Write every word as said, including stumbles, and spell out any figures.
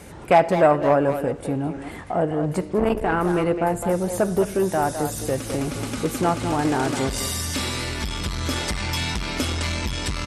Catalogue all of it, you know. और जितने काम मेरे पास है वो सब डिफरेंट आर्टिस्ट करते हैं, इट्स नॉट वन आर्टिस्ट।